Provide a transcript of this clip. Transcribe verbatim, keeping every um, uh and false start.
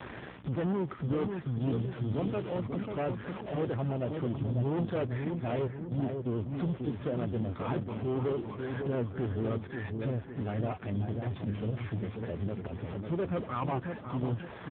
Die Sendung wird jeden Sonntag ausgestrahlt. Heute haben wir natürlich Montag, weil die fünfzig zu einer Generalprobe äh, gehört. Äh, leider einige technische Schwierigkeiten das Ganze verzögert hat, aber diese